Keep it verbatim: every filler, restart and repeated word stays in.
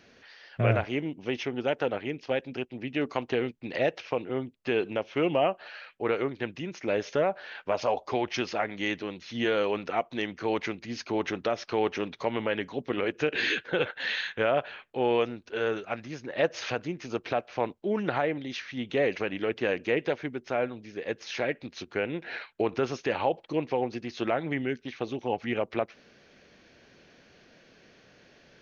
Ja. Weil nach jedem, wie ich schon gesagt habe, nach jedem zweiten, dritten Video kommt ja irgendein Ad von irgendeiner Firma oder irgendeinem Dienstleister, was auch Coaches angeht und hier und Abnehmen-Coach und dies Coach und das Coach und komm in meine Gruppe, Leute. Ja, und äh, an diesen Ads verdient diese Plattform unheimlich viel Geld, weil die Leute ja Geld dafür bezahlen, um diese Ads schalten zu können. Und das ist der Hauptgrund, warum sie dich so lange wie möglich versuchen, auf ihrer Plattform